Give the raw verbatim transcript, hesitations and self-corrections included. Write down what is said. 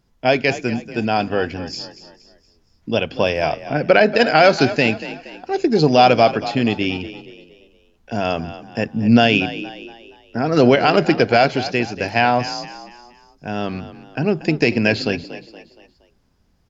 I guess the the non-virgins let it play out. I, but I then I also think I don't think there's a lot of opportunity um, at night. I don't know where. I don't think the bachelor stays at the house. Um, I don't think they can necessarily